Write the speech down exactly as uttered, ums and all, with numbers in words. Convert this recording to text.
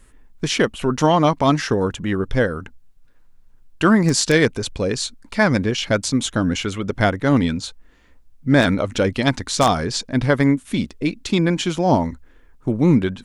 The ships were drawn up on shore to be repaired. During his stay at this place, Cavendish had some skirmishes with the Patagonians, men of gigantic size and having feet eighteen inches long, who wounded